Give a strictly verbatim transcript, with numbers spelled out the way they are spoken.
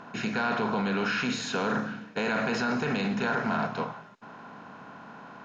identificato come lo scissor, era pesantemente armato.